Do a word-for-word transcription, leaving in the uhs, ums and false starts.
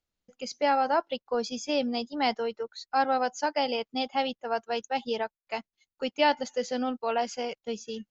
Kes peavad aprikoosiseemneid imetoiduks, arvavad sageli, et need hävitavad vaid vähirakke, kuid teadlaste sõnul pole see tõsi.